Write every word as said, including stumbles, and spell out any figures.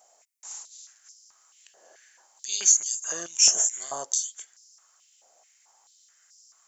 песня эм шестнадцать